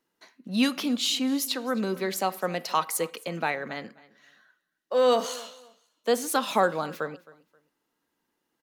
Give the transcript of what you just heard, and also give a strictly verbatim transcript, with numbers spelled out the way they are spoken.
You can choose to remove yourself from a toxic environment. Ugh, this is a hard one for me.